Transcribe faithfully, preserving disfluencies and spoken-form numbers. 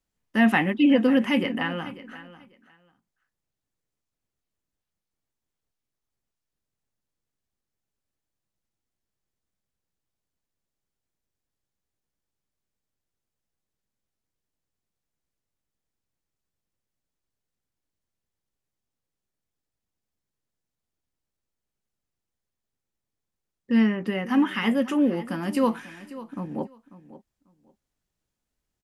但是反正这些都是太简单了。对对对，他们孩子中午可能就，呃我